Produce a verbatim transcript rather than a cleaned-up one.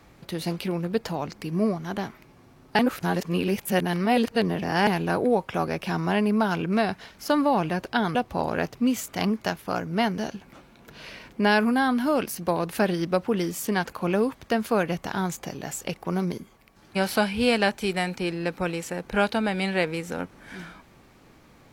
tusen kronor betalt i månaden. En uppnallet nilitsedan meldde Reella åklagarkammaren i Malmö som valde att andra paret misstänkta för Mendel. När hon anhölls bad Fariba polisen att kolla upp den före detta anställdas ekonomi. Jag sa hela tiden till polisen, prata med min revisor. Mm.